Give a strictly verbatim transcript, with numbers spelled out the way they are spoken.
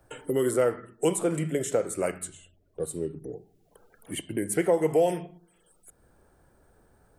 immer gesagt, unsere Lieblingsstadt ist Leipzig. Da sind wir geboren. Ich bin in Zwickau geboren.